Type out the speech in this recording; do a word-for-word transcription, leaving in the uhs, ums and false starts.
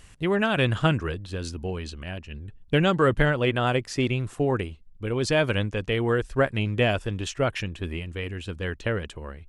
They were not in hundreds, as the boys imagined, their number apparently not exceeding forty, but it was evident that they were threatening death and destruction to the invaders of their territory.